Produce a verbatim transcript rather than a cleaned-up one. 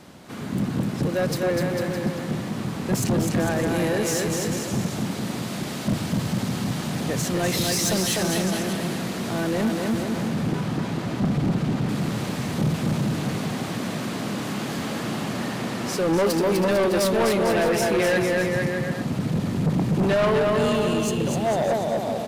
So that's where this little guy is. Got some nice, nice sunshine on him. So most of you know this morning when I was here, no ease at all.